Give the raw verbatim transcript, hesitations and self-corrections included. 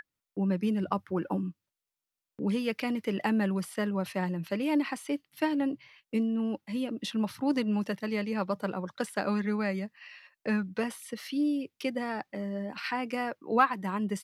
وما بين الأب والأم، وهي كانت الأمل والسلوى فعلًا، فليه أنا حسيت فعلًا إنه هي مش المفروض المتتالية ليها بطل أو القصة أو الرواية، آآ بس في كده آآ حاجة وعد عند